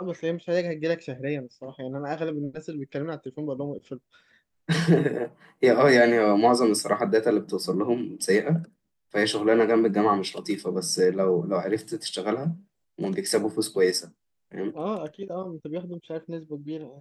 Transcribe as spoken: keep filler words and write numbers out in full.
بس هي مش حاجة هتجيلك شهريا الصراحة، يعني أنا أغلب الناس اللي بيتكلموا على التليفون بقول لهم اقفل. هي اه يعني هو معظم الصراحة الداتا اللي بتوصل لهم سيئة. فهي شغلانة جنب الجامعة مش لطيفة، بس لو لو عرفت تشتغلها هم بيكسبوا فلوس كويسة. فاهم؟ اه أكيد، اه أنت بياخدوا مش عارف نسبة كبيرة.